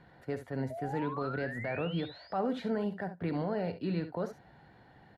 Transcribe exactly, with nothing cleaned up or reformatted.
ответственности за любой вред здоровью, полученный как прямое или косвенное